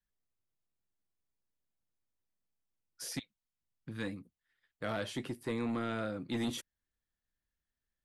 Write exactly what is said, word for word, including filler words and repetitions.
Sim, vem. Eu acho que tem uma identificação